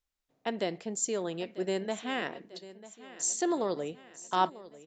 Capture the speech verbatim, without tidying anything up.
and then concealing it within the hand. Similarly, ob